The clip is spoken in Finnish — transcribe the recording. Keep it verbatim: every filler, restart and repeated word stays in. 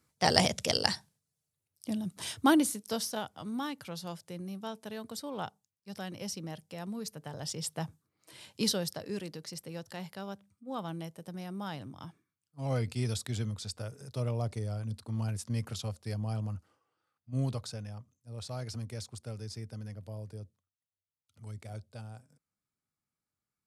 tällä hetkellä. Kyllä. Mainitsit tuossa Microsoftin, niin Valtteri, onko sulla jotain esimerkkejä muista tällaisista isoista yrityksistä, jotka ehkä ovat muovanneet tätä meidän maailmaa? Oi, kiitos kysymyksestä todellakin. Ja nyt kun mainitsit Microsoftin ja maailman muutoksen ja, ja tuossa aikaisemmin keskusteltiin siitä, miten valtiot voi käyttää